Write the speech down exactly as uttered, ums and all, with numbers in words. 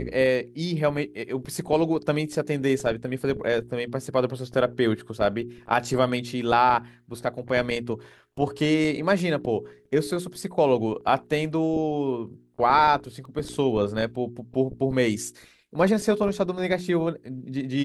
é, e realmente é, o psicólogo também se atender, sabe? Também fazer, é, também participar do processo terapêutico, sabe? Ativamente ir lá, buscar acompanhamento. Porque, imagina, pô, eu sou, eu sou psicólogo, atendo quatro, cinco pessoas, né, por, por, por por mês. Imagina se eu tô no estado negativo de, de